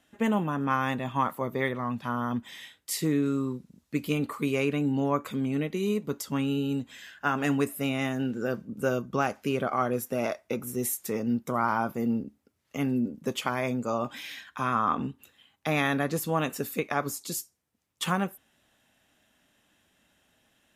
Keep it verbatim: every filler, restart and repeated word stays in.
It's been on my mind and heart for a very long time to begin creating more community between um, and within the, the Black theater artists that exist and thrive in, in the Triangle. Um, and I just wanted to figure, I was just trying to